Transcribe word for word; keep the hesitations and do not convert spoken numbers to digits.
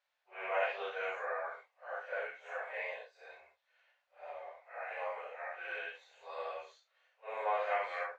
we might look over our, our coats and our pants and uh, our helmet and our boots and gloves. Well, a lot of times our